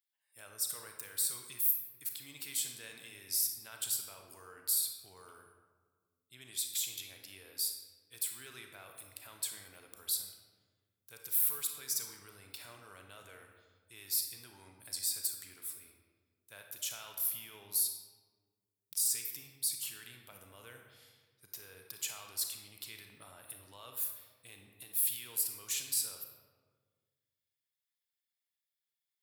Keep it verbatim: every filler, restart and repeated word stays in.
Yeah, let's go right there. So if if communication then is not just about words or even just exchanging ideas, it's really about encountering another person. That the first place that we really encounter another is in the womb, as you said so beautifully. That the child feels safety, security by the mother, that the, the child is communicated uh, in love and, and feels the motions of